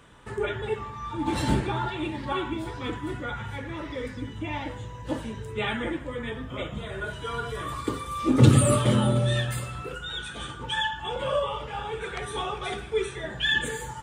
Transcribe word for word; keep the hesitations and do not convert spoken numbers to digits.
Whitman, you're dying right here with my flipper. I'm not going to catch. Okay, yeah, I'm ready for another take. Okay, let's go again. Oh no, oh no, I think I swallowed my squeaker.